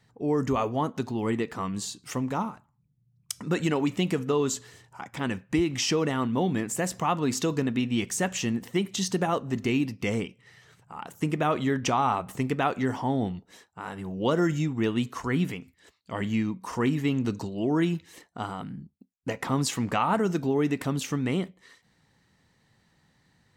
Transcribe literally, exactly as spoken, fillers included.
Or do I want the glory that comes from God? But, you know, we think of those kind of big showdown moments. That's probably still going to be the exception. Think just about the day-to-day. Uh, think about your job. Think about your home. I mean, what are you really craving? Are you craving the glory um, that comes from God or the glory that comes from man?